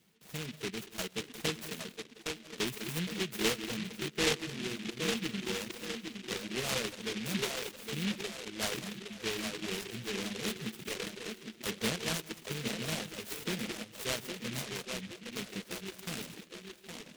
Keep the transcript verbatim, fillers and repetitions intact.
paying for this type of coaching. They seem to do it from people who are leading this, as well as the members seem like they will enjoy working together. I don't want to see that as spinning just networking with people time.